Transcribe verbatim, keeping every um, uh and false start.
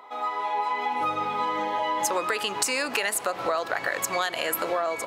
So we're breaking two Guinness Book World Records. One is the world's